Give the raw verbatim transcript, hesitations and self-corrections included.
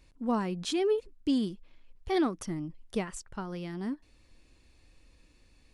Why, Jimmy B. Pendleton, gasped Pollyanna.